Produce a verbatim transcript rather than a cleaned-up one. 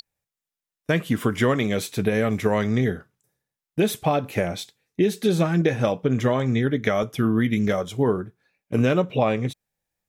Thank you for joining us today on Drawing Near. This podcast is designed to help in drawing near to God through reading God's Word and then applying it.